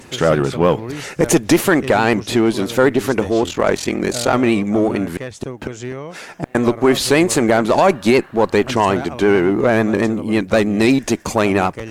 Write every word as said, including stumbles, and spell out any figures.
Australia as well. It's a different game too, isn't it? It's very different to horse racing. There's so many more inventions. And look, we've seen some games. I get what they're trying to do, and, and you know, they need to clean up